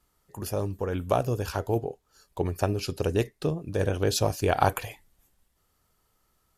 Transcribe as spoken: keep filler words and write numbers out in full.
Cruzaron por el vado de Jacobo, comenzando su trayecto de regreso hacia Acre.